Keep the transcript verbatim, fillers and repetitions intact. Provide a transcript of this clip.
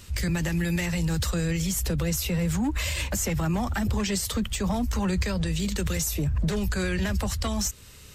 que Madame le maire et notre liste Bressuire-et-vous, c'est vraiment un projet structurant pour le cœur de ville de Bressuire. Donc euh, l'importance